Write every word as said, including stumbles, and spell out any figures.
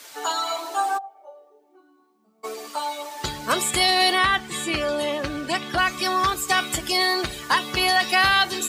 I'm staring at the ceiling, the clock, it won't stop ticking. I feel like I've been